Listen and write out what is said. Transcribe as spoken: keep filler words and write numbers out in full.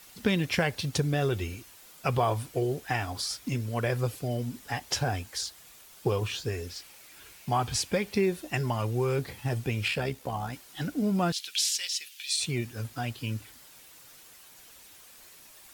been attracted to melody above all else in whatever form that takes, Welsh says. My perspective and my work have been shaped by an almost obsessive pursuit of making